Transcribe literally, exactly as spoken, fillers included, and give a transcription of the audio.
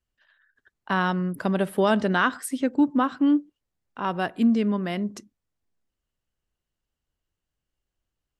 ähm, kann man davor und danach sicher gut machen, aber in dem Moment